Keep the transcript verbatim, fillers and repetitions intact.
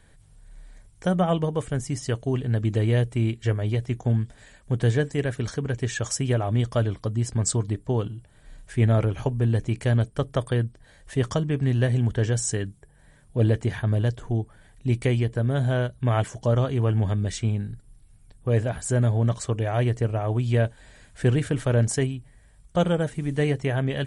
تابع البابا فرانسيس يقول إن بدايات جمعيتكم متجذرة في الخبرة الشخصية العميقة للقديس منصور دي بول، في نار الحب التي كانت تتقد في قلب ابن الله المتجسد، والتي حملته لكي يتماهى مع الفقراء والمهمشين. وإذا أحزنه نقص الرعاية الرعوية في الريف الفرنسي، قرر في بداية عام ألف